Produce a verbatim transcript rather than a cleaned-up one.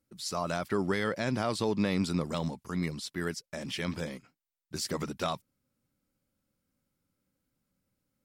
sought-after rare and household names in the realm of premium spirits and champagne. Discover the top